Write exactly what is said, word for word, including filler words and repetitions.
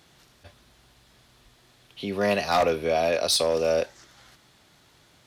He ran out of it. I, I saw that.